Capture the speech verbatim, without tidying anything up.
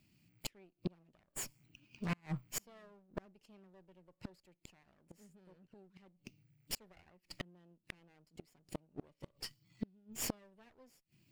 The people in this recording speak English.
treat young adults. Wow. So I became a little bit of a poster child mm-hmm. who had survived and then gone on to do something with it. Mm-hmm. So that was